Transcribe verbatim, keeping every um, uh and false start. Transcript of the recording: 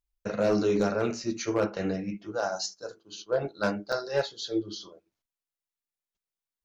Erraldoi garrantzitsu baten egitura aztertu zuen lantaldea zuzendu zuen.